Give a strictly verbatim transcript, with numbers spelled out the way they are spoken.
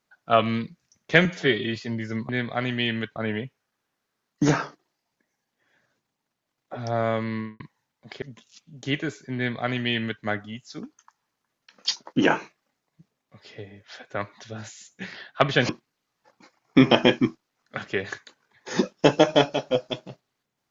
Ähm, kämpfe ich in diesem, in dem Anime mit Anime? Ja, Ähm, okay. Geht es in dem Anime mit Magie zu? ja, Okay, verdammt, was? Habe ich ein... nein. Okay.